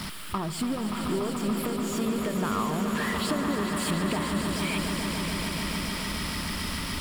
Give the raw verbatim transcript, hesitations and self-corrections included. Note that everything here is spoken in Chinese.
啊，是用逻辑分析的脑深入情感。